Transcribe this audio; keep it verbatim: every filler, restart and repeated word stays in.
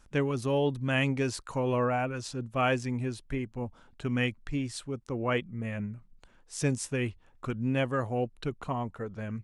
There was old Mangus Coloradus advising his people to make peace with the white men, since they could never hope to conquer them